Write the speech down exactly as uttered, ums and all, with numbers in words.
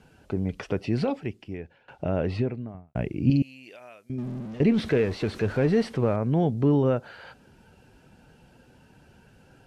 кстати, из Африки, зерна. И римское сельское хозяйство, оно было